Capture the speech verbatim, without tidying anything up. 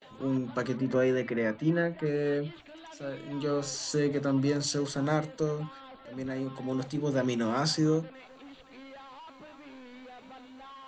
un paquetito ahí de creatina que o sea, yo sé que también se usan harto. También hay como unos tipos de aminoácidos.